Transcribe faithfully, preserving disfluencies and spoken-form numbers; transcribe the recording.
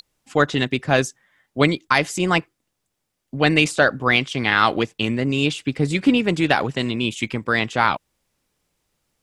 fortunate because when I've seen like when they start branching out within the niche, because you can even do that within the niche, you can branch out.